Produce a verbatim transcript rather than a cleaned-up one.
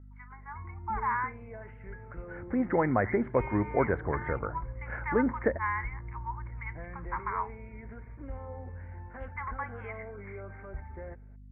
Please join my Facebook group or Discord server. Links to